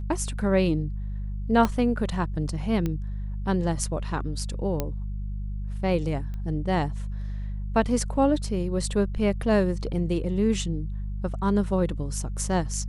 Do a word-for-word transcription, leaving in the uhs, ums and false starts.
As to Corinne, nothing could happen to him unless what happens to all, failure and death, but his quality was to appear clothed in the illusion of unavoidable success.